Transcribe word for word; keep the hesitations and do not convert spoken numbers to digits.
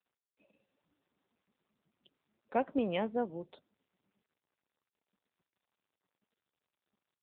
Как меня зовут?